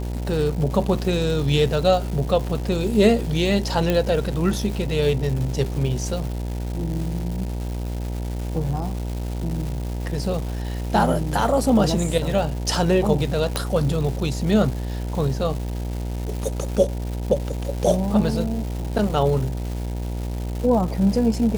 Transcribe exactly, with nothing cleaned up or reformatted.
그 모카포트 위에다가 모카포트에 위에 잔을 갖다 이렇게 놓을 수 있게 되어 있는 제품이 있어. 음, 뭐야? 음. 그래서 따라, 음, 따라서 마시는 게 몰랐어. 아니라 잔을 어. 거기다가 탁 얹어 놓고 있으면 거기서 폭폭폭폭 폭폭폭폭 하면서 딱 나오는. 우와, 굉장히 신기해.